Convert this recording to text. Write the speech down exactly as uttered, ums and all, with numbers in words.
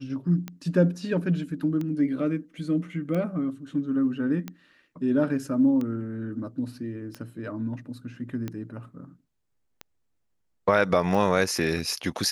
Du coup, petit à petit, en fait, j'ai fait tomber mon dégradé de plus en plus bas euh, en fonction de là où j'allais. Et là, récemment, euh, maintenant, c'est, ça fait un an, je pense que je fais que des tapers, quoi. Ouais, bah moi, ouais, c'est c'est- du coup,